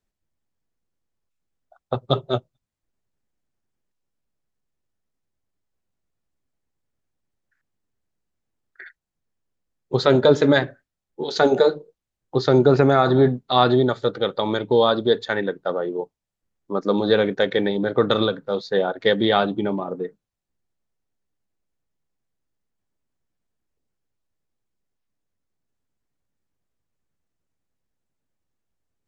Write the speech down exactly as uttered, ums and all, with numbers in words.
उस अंकल से मैं उस अंकल उस अंकल से मैं आज भी आज भी नफरत करता हूँ। मेरे को आज भी अच्छा नहीं लगता भाई वो। मतलब मुझे लगता है कि नहीं, मेरे को डर लगता है उससे यार, कि अभी आज भी ना मार दे।